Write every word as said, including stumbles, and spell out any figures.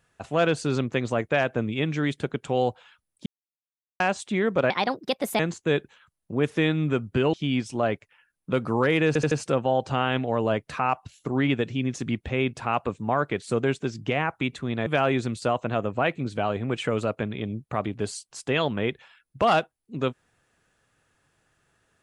athleticism, things like that. Then the injuries took a toll last year, but I, I don't get the sense that within the Bills, he's like the greatest of all time or like top three that he needs to be paid top of market. So there's this gap between how he values himself and how the Vikings value him, which shows up in, in probably this stalemate. But the